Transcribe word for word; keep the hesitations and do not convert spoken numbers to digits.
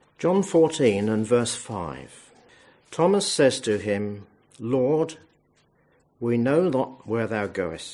John fourteen and verse five. Thomas says to him, Lord, we know not where thou goest.